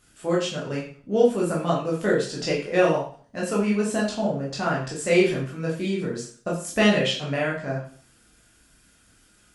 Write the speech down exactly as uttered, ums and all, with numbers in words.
Fortunately, Wolf was among the first to take ill, and so he was sent home in time to save him from the fevers of Spanish America.